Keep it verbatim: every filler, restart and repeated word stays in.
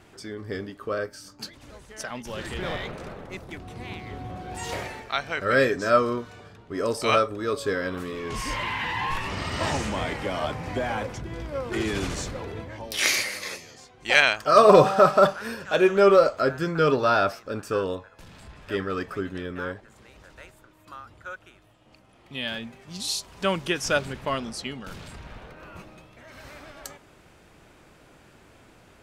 Soon, Handy Quacks. Sounds like it. If you can. I hope. All right, now we also uh. have wheelchair enemies. Oh my god, that is hilarious. Yeah. Oh, I didn't know to. I didn't know to laugh until game really clued me in there. Yeah, you just don't get Seth MacFarlane's humor.